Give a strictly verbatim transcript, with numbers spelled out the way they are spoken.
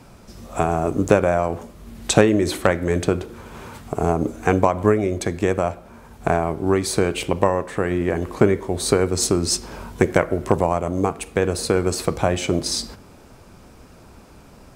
uh, that our team is fragmented, um, and by bringing together our research, laboratory and clinical services, I think that will provide a much better service for patients.